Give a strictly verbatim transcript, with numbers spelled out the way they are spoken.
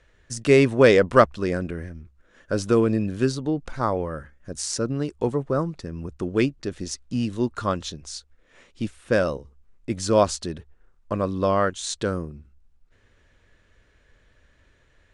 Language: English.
gave way abruptly under him, as though an invisible power had suddenly overwhelmed him with the weight of his evil conscience. He fell, exhausted, on a large stone.